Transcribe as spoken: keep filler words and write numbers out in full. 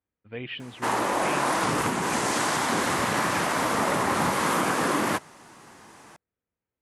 Ovations were retained.